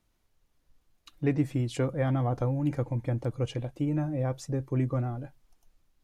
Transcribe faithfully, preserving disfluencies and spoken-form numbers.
L'edificio è a navata unica con pianta a croce latina e abside poligonale.